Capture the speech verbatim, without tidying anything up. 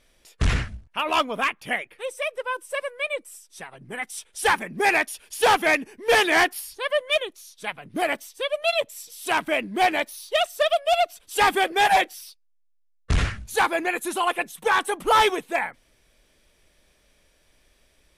How long will that take? They said about seven minutes. Seven minutes? Seven minutes? Seven minutes? Seven minutes. Seven minutes? Seven minutes. Seven minutes? Yes, seven minutes. Seven minutes! Seven minutes is all I can spare to play with them!